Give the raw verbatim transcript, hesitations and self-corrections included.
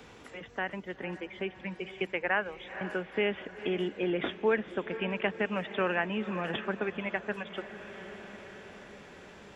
Debe estar entre treinta y seis y treinta y siete grados. Entonces, el, el esfuerzo que tiene que hacer nuestro organismo, el esfuerzo que tiene que hacer nuestro